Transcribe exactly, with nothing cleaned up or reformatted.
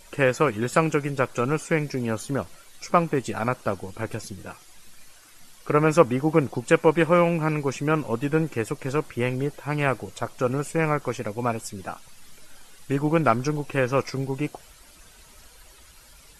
해서 일상적인 작전을 수행 중이었으며 추방되지 않았다고 밝혔습니다. 그러면서 미국은 국제법이 허용하는 곳이면 어디든 계속해서 비행 및 항해하고 작전을 수행할 것이라고 말했습니다. 미국은 남중국해에서 중국이